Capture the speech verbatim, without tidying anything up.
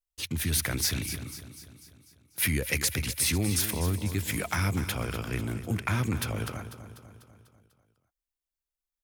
Fürs ganze Leben. Für Expeditionsfreudige, für Abenteurerinnen und Abenteurer.